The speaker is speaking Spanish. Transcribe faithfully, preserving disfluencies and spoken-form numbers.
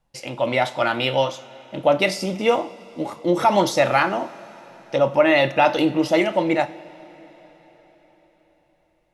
en comidas con amigos, en cualquier sitio, un, un jamón serrano te lo ponen en el plato. Incluso hay una combinación